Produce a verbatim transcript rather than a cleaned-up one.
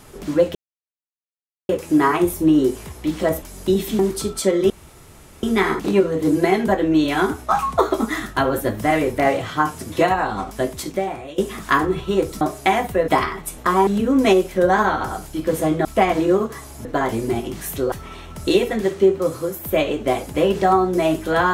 recognize me, because if you Chicholina, you will remember me, huh? Oh, I was a very, very hot girl, but today I'm here to tell everyone that I, you make love, because I know, tell you, everybody makes love. Even the people who say that they don't make love,